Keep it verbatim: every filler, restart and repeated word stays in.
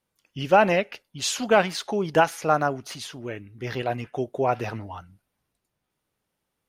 Ivanek izugarrizko idazlana utzi zuen bere laneko koadernoan.